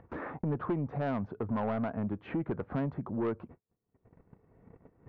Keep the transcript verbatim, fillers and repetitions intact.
In the twin towns of Moama and Echuca, the frantic work